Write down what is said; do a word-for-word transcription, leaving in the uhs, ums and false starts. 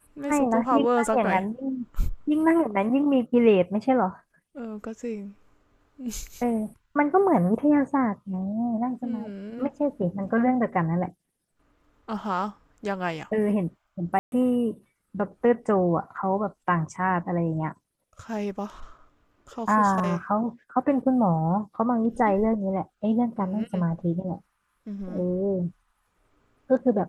ไม่ไม่ซูเปอร์พาวเวอนะยิ่งนั่ร์สักหน่อยงอย่างนั้นยิ่งยิ่งนั่งอย่างนั้นยิ่งมีกิเลสไม่ใช่เหรอเออก็จริงเออมันก็เหมือนวิทยาศาสตร์ไงนั่งสอืมาธิมไม่ใช่สิมันก็เรื่องเดียวกันนั่นแหละอ่ะฮะยังไงอ่ะเออเห็นเห็นไปที่ด็อกเตอร์โจอ่ะเขาแบบต่างชาติอะไรอย่างเงี้ยใครปะเขาอ่าคือใครเขาเขาเป็นคุณหมอเขามาวิจัยเรื่องนี้แหละไอ้เรื่องการนั่งสมาธินี่แหละอือหือเออก็คือแบบ